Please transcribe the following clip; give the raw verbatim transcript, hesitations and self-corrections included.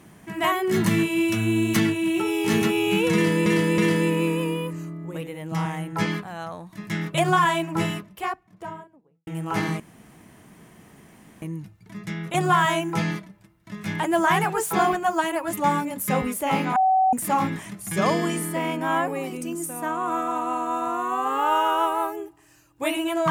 Then we waited in line. Oh. In line, we kept on waiting in line. In, in line. And the line it was slow and the line it was long, and so we sang our song. So we sang our waiting song. Waiting in line.